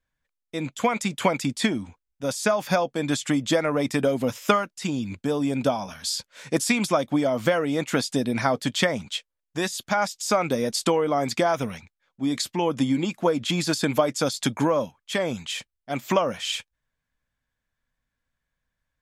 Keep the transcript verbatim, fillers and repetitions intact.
In twenty twenty-two, the self-help industry generated over thirteen billion dollars. It seems like we are very interested in how to change. This past Sunday at Storylines Gathering, we explored the unique way Jesus invites us to grow, change, and flourish.